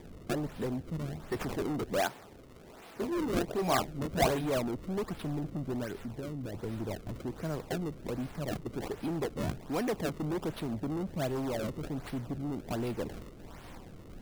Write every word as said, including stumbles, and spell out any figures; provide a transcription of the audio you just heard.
alif ɗari tara da casa'in da ɗaya. Tsohon ya koma na tarayya mai tun lokacin mulkin janar Ibrahim Babangida a shekarar alif ɗari tara da casa'in da ɗaya, wanda kafin lokacin birnin tarayya ya kasance birnin Legas.